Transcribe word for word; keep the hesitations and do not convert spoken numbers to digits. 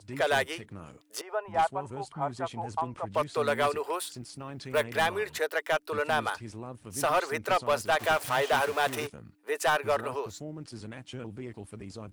का लागि जीवन यापनको खर्चको अङ्क पत्तो लगाउनुहोस् र ग्रामीण क्षेत्रका तुलनामा शहरभित्र बस्दाका फाइदाहरूमाथि विचार गर्नुहोस्।